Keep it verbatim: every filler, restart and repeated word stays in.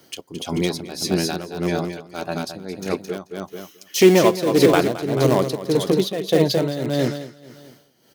조금 정리해서 말씀을 나눠보면 어떨까라는 생각이 들었고요. 추이밍 업체들이 많아지는 건 어쨌든 소비자 입장에서는